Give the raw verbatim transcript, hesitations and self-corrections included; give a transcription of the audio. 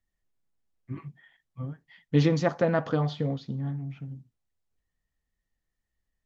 Mm. Ouais, ouais. Mais j'ai une certaine appréhension aussi, hein, je-